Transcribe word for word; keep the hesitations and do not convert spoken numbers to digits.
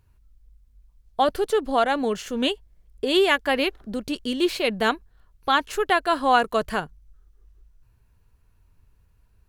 অথচ ভরা মরসুমেই এই আকারের দু'টি ইলিশের দাম পাঁচশো টাকা হওয়ার কথা।